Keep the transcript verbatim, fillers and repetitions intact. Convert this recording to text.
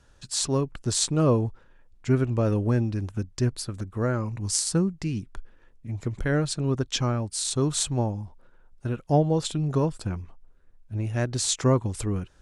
It sloped. The snow, driven by the wind into the dips of the ground, was so deep, in comparison with a child so small, that it almost engulfed him, and he had to struggle through it